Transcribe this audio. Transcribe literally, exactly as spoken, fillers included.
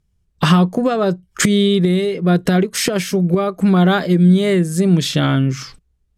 ahakuba batwire batari kushashurwa kumara emyezi mushanju.